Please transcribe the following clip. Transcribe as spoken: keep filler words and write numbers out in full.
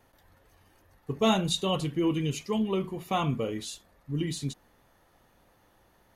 The band started building a strong local fan base, releasing